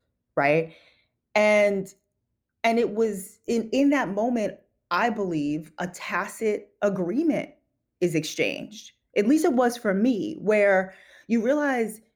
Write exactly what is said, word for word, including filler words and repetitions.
right? And and it was in in that moment, I believe a tacit agreement is exchanged. At least it was for me, where you realize